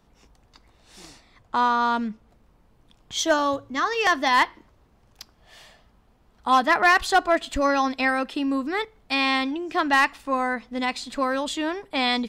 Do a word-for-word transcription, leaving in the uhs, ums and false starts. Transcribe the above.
Um, so now that you have that, uh, that wraps up our tutorial on arrow key movement, and you can come back for the next tutorial soon. And